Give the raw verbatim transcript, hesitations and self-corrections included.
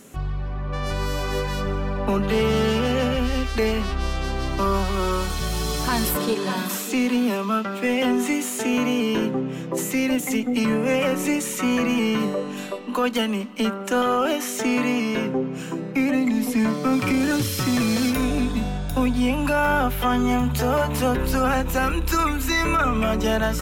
Udede, oh. Hanskila. Siri ya mapenzi siri, siri si iwezi siri, ngoja ni itoe siri, ili nisipokira siri. Ujinga afanye mtoto tu hata mtu mzima majara